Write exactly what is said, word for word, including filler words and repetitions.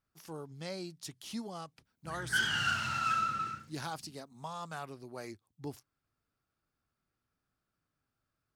for May to queue up Narcy, you have to get Mom out of the way before